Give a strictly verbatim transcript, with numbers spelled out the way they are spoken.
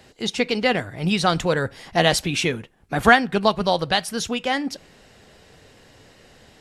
is chicken dinner, and he's on Twitter at S P Shoot. My friend, good luck with all the bets this weekend.